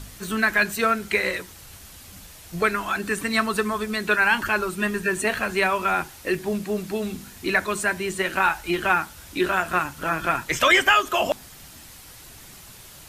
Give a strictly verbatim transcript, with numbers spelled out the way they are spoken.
Es una canción que, bueno, antes teníamos el Movimiento Naranja, los memes del Cejas, y ahora el pum pum pum, y la cosa dice ra, y ra, y ra, ra, ra, ra. ¡Estoy hasta los cojones!